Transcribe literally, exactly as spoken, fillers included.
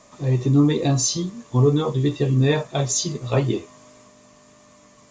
a été nommé ainsi en l'honneur du vétérinaire Alcide Raillet.